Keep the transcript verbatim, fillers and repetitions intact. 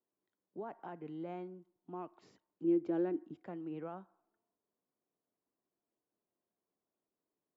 What are the landmarks near Jalan Ikan Merah?